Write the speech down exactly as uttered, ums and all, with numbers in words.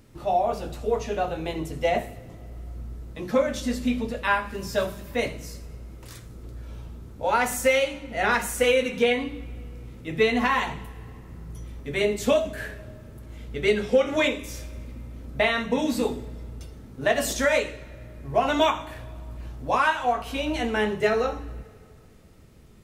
cars or tortured other men to death, encouraged his people to act in self-defense. Oh, I say, and I say it again, you've been had, you've been took, you've been hoodwinked, bamboozled, led astray, run amok. Why are King and Mandela